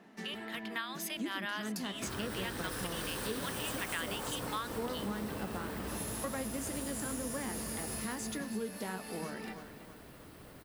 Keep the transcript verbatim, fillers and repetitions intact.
इन घटनाओं से नाराज ईस्ट इंडिया कंपनी ने उन्हें हटाने की मांग की। Or by visiting us on the web at pastor wood dot org.